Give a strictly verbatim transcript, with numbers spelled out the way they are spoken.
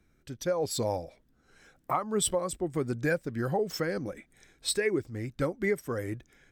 to tell Saul, "I'm responsible for the death of your whole family. Stay with me. Don't be afraid.